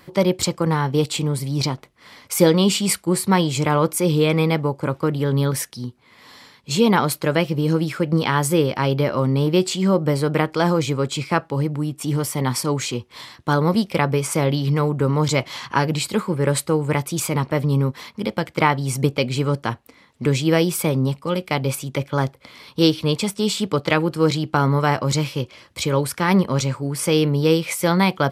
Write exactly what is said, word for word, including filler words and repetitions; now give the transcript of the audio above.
tedy překoná většinu zvířat. Silnější zkus mají žraloci, hyeny nebo krokodýl nilský. Žije na ostrovech v jihovýchodní Asii a jde o největšího bezobratlého živočicha pohybujícího se na souši. Palmoví kraby se líhnou do moře a když trochu vyrostou, vrací se na pevninu, kde pak tráví zbytek života. Dožívají se několika desítek let. Jejich nejčastější potravu tvoří palmové ořechy. Při louskání ořechů se jim jejich silné klepky